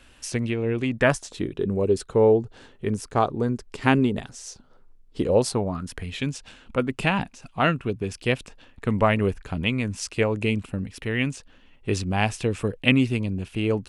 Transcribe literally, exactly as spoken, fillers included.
singularly destitute in what is called in Scotland candiness. He also wants patience, but the cat, armed with this gift, combined with cunning and skill gained from experience, is master for anything in the field